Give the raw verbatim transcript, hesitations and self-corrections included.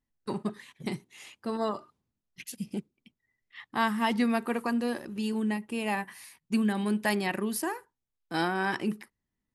Como, como, ajá, yo me acuerdo cuando vi una que era de una montaña rusa. Ah,